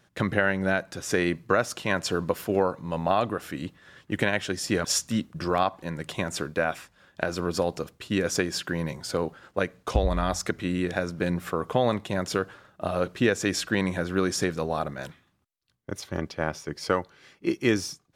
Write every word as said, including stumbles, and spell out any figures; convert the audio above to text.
Comparing that to, say, breast cancer before mammography, you can actually see a steep drop in the cancer death as a result of P S A screening. So like colonoscopy has been for colon cancer, uh, P S A screening has really saved a lot of men. That's fantastic. So is